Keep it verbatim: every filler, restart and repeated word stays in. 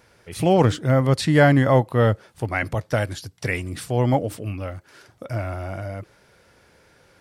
Floris, uh, wat zie jij nu ook uh, voor mijn part tijdens de trainingsvormen of om de... Uh,